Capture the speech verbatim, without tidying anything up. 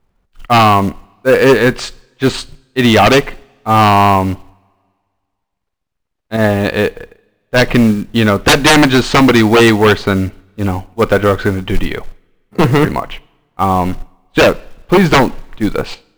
Um, it, it's just idiotic. Um, and it, that can, you know, that damages somebody way worse than, you know, what that drug's going to do to you, mm-hmm. pretty much. Um, so, yeah, please don't do this.